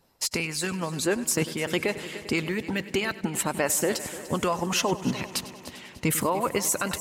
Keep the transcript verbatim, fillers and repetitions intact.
De siebenundsiebzigjährige, die Lüd mit Derten verwesselt und darum schoten het. Die Frau ist an